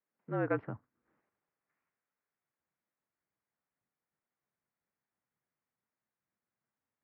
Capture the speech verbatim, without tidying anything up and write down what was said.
No me calzó.